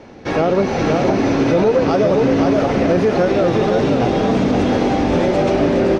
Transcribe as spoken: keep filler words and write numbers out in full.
चार बजे आ जाओ आ जाओ ऐसे ठहर जाओ।